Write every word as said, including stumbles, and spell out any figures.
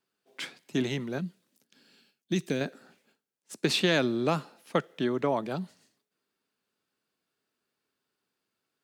till himlen. Lite speciella fyrtio dagar.